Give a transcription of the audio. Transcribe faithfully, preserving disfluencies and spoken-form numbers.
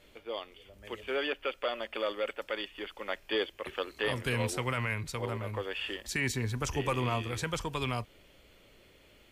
Doncs, potser devia estar esperant que l'Albert Aparicio es connectés per fer el temps. El temps, segurament, segurament. O una cosa així. Sí, sí, sempre és culpa d'un altre, sempre és culpa d'un altre.